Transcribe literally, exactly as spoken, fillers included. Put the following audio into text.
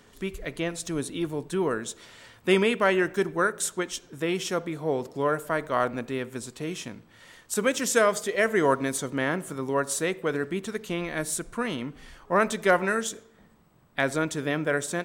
speak against you as evildoers, they may by your good works, which they shall behold, glorify God in the day of visitation. Submit yourselves to every ordinance of man for the Lord's sake, whether it be to the king as supreme, or unto governors as unto them that are sent